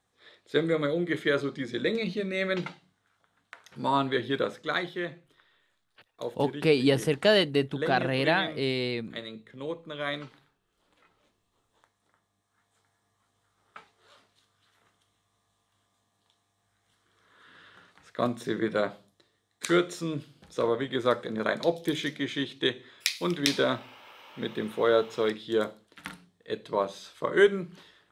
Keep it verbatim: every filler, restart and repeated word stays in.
Jetzt, wenn wir mal ungefähr so diese Länge hier nehmen, machen wir hier das Gleiche. Auf die Ok, y acerca de, de tu Länge carrera, bringen, eh, einen Knoten rein. Das Ganze wieder kürzen. Das ist aber wie gesagt eine rein optische Geschichte. Und wieder mit dem Feuerzeug hier etwas veröden.